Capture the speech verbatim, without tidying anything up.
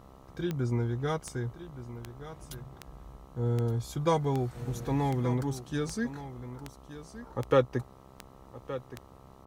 три без навигации. три без навигации. Сюда был установлен русский язык. Опять-таки, опять-таки